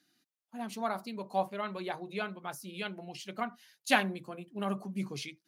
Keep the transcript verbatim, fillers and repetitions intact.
حالا شما رفتین با کافران، با یهودیان، با مسیحیان، با مشرکان جنگ میکنید، اونا رو کوب میکشید.